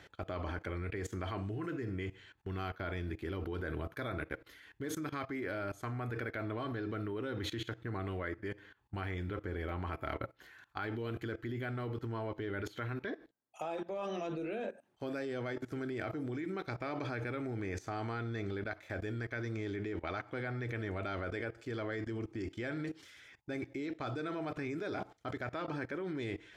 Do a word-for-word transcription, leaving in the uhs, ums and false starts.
කතා බහ කරන්නට ඒ සඳහා මුහුණ දෙන්නේ මොන ආකාරයෙන්ද කියලා ඔබ දැනුවත් කරන්නට. මේ සඳහා අපි සම්බන්ධ කරගන්නවා මෙල්බන් නුවර විශේෂඥ මනෝවෛද්‍ය මහේන්ද්‍ර පෙරේරා මහතාව. ආයුබෝවන් කියලා පිළිගන්නවා ඔබතුමාව අපේ වැඩසටහනට. ආයුබෝවන් මధుර. හොඳයි වෛද්‍යතුමනි, අපි මුලින්ම කතා බහ කරමු මේ සාමාන්‍යයෙන් ලෙඩක් හැදෙන්න කලින් ඒ ලෙඩේ වළක්ව ගන්න එකනේ වඩා වැදගත් කියලා වෛද්‍ය වෘත්තිය කියන්නේ. දැන් ඒ පදනම මත ඉඳලා අපි කතා බහ කරමු මේ